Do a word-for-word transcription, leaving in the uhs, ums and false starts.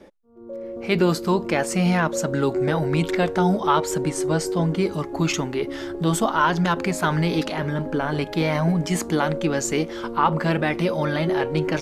हे दोस्तों, कैसे हैं आप सब लोग। मैं उम्मीद करता हूं आप सभी स्वस्थ होंगे और खुश होंगे। दोस्तों, आज मैं आपके सामने एक एम एल एम प्लान लेके आया हूं, जिस प्लान की वजह से आप घर बैठे ऑनलाइन अर्निंग कर